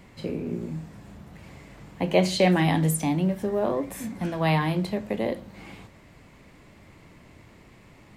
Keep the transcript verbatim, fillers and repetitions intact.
to, I guess, share my understanding of the world and the way I interpret it.